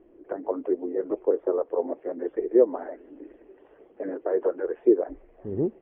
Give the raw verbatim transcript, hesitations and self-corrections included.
están contribuyendo pues a la promoción de ese idioma en, en el país donde residan. Uh-huh.